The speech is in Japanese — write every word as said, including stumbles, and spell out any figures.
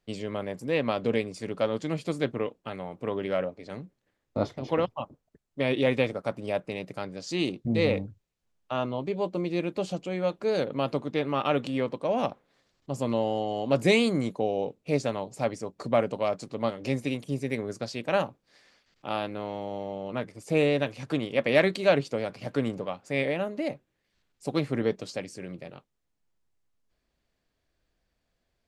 にじゅうまんのやつで、まあ、どれにするかのうちの一つでプロ、あの、プログリがあるわけじゃん。確かに。これは、ややりたい人が勝手にやってねって感じだし、うん、で、あの、ピボット見てると、社長曰く、まあ、特定、まあ、ある企業とかは、まあ、その、まあ、全員にこう、弊社のサービスを配るとか、ちょっと、まあ、現実的に金銭的に難しいから、あのーなんか、せなんかひゃくにん、やっぱやる気がある人はひゃくにんとか、せい選んで、そこにフルベットしたりするみたいな